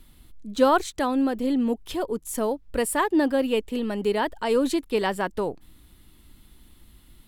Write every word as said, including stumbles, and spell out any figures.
जॉर्जटाउनमधील मुख्य उत्सव प्रसाद नगर येथील मंदिरात आयोजित केला जातो.